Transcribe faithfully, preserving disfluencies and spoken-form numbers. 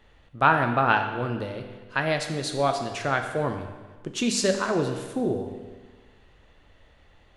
By and by, one day, I asked Miss Watson to try for me, but she said I was a fool.